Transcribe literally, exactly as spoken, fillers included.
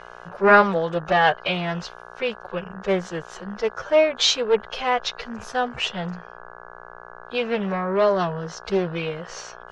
grumbled about Anne's frequent visits and declared she would catch consumption. Even Marilla was dubious.